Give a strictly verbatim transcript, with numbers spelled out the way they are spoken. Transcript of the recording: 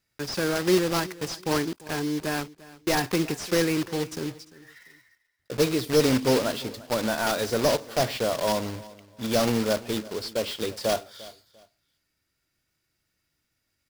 So I really like this point, and uh, yeah, I think it's really important. I think it's really important actually to point that out. There's a lot of pressure on younger people especially to